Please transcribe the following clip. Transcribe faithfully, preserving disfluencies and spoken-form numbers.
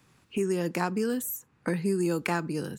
Heliogabulus or Heliogabulus?